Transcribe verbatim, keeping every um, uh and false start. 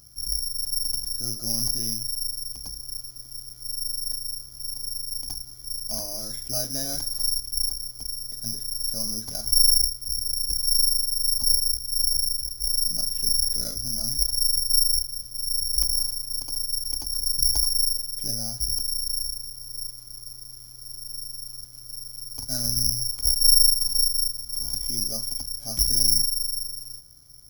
He'll go into our slide layer and just fill in those gaps. And that should sort everything out. Play that. Um, a few rough patches.